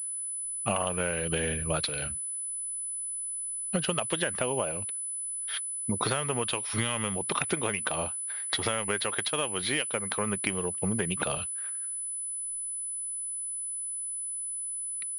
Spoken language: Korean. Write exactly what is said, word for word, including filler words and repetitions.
아 네네. 맞아요. 아 전 나쁘지 않다고 봐요. 뭐 그 사람도 뭐 저 구경하면 뭐 똑같은 거니까. '저 사람 왜 저렇게 쳐다보지?' 약간 그런 느낌으로 보면 되니까.